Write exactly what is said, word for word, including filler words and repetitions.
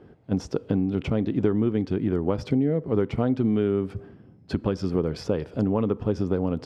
and, st and they're trying to either moving to either Western Europe or they're trying to move to places where they're safe. And one of the places they wanted